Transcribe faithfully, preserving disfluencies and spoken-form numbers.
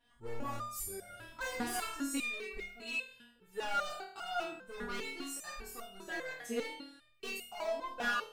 Romance. I just have to say really quickly, the um the way this episode was directed, it's all about